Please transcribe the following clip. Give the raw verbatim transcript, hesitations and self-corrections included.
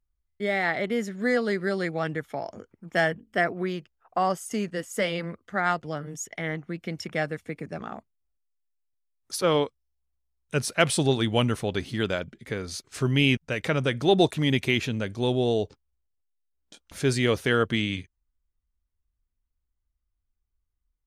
Yeah, it is really, really wonderful that that we all see the same problems and we can together figure them out. So that's absolutely wonderful to hear that, because for me, that kind of that global communication, that global physiotherapy